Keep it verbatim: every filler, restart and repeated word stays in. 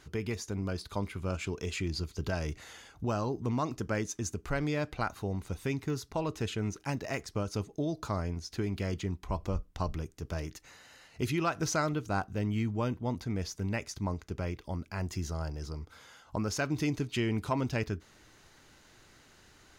biggest and most controversial issues of the day? Well, the Munk Debates is the premier platform for thinkers, politicians and experts of all kinds to engage in proper public debate. If you like the sound of that, then you won't want to miss the next Munk Debate on anti-Zionism. On the seventeenth of June, commentator